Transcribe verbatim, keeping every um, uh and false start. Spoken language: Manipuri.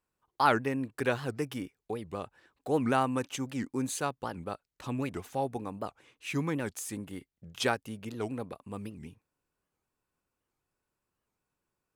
ꯑꯥꯔꯗꯦꯟ ꯒ꯭ꯔꯍꯗꯒꯤ ꯑꯣꯏꯕ ꯀꯣꯝꯂꯥ ꯃꯆꯨꯒꯤ ꯎꯟꯁꯥ ꯄꯥꯟꯕ ꯊꯃꯣꯏꯗ ꯐꯥꯎꯕ ꯉꯝꯕ ꯍ꯭ꯌꯨꯃꯦꯅꯣꯏꯗꯁꯤꯡꯒꯤ ꯖꯥꯇꯤꯒꯤ ꯂꯧꯅꯕ ꯃꯃꯤꯡꯅꯤ꯫